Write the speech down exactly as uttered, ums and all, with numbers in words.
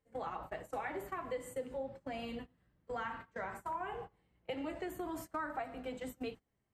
simple outfit. So I just have this simple plain black dress on, and with this little scarf, I think it just makes